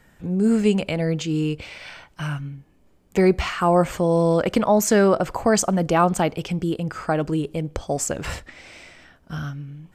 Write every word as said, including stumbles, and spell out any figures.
moving energy, um, very powerful. It can also, of course, on the downside, it can be incredibly impulsive. Um,